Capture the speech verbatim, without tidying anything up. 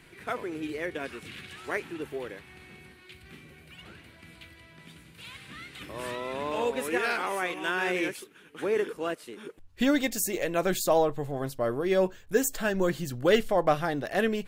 covering, he air dodges right through the border. Oh, oh yes. All right, oh, nice. Way to clutch it. Here we get to see another solid performance by Ryo, this time where he's way far behind the enemy,